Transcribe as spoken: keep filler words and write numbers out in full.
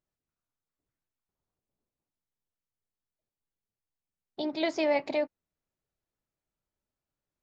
Inclusive creo